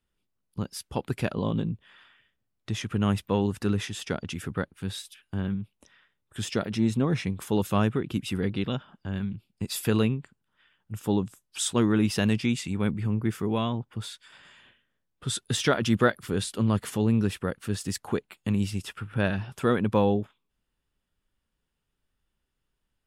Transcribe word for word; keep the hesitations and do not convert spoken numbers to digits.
let's pop the kettle on and dish up a nice bowl of delicious strategy for breakfast. Um, because strategy is nourishing, full of fibre, it keeps you regular. Um, it's filling and full of slow-release energy, so you won't be hungry for a while. Plus, plus, a strategy breakfast, unlike a full English breakfast, is quick and easy to prepare. Throw it in a bowl,